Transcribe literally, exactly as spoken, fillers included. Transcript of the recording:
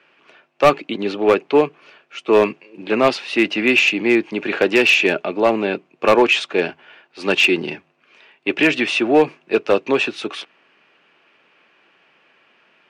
Так и не забывать то, что для нас все эти вещи имеют не приходящее, а главное пророческое значение. И прежде всего это относится к